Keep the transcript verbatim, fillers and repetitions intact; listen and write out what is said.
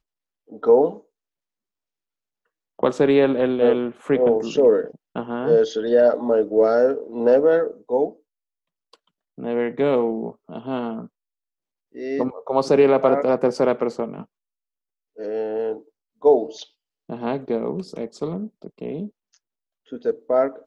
Go. ¿Cuál sería el, el, el frequently? Oh, sorry. Ajá. Uh, sería my wife never go. Never go. Ajá. Y ¿Cómo, ¿Cómo sería la, la tercera persona? Uh, goes. Ajá, goes. Excellent. Okay. To the park